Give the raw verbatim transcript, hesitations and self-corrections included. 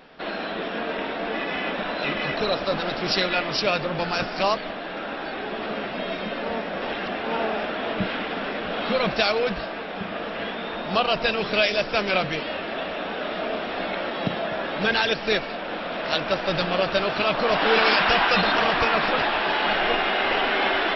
الكرة اصطدمت في شيء ولن نشاهد ربما اسقاط. كرة بتعود مرة أخرى إلى سامي ربيع. منع للصيف. هل تصطدم مرة أخرى؟ كرة طويلة تصطدم مرة أخرى.